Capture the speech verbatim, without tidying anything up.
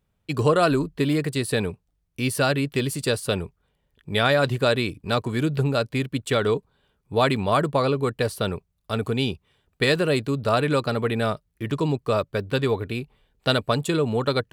ఈ ఘోరాలు తెలియక చేశాను. ఈసారి తెలిసి చేస్తాను. న్యాయాధికారి నాకు విరుద్ధంగా తీర్పిచ్చాడో వాడి మాడు పగలగొట్టేస్తాను అనుకుని పేదరైతు దారిలో కనబడిన ఇటుకముక్క పెద్దది ఒకటి తన పంచెలో మూటగట్టు